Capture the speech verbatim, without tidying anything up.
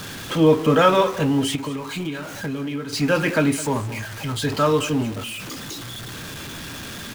su doctorado en musicología en la Universidad de California, en los Estados Unidos.